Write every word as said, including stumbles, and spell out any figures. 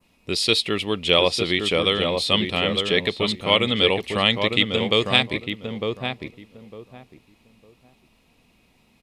The sisters were jealous of each other, and sometimes Jacob was caught in the middle, trying to keep them both happy.